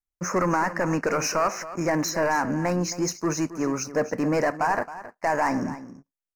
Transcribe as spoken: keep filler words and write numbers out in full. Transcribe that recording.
informar que Microsoft llançarà menys dispositius de primera part cada any.